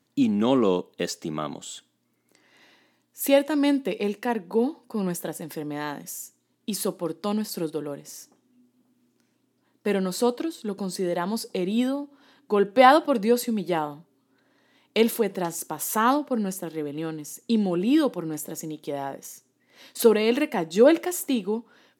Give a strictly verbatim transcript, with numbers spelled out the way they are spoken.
y no lo estimamos. Ciertamente, Él cargó con nuestras enfermedades y soportó nuestros dolores. Pero nosotros lo consideramos herido, golpeado por Dios y humillado. Él fue traspasado por nuestras rebeliones y molido por nuestras iniquidades. Sobre Él recayó el castigo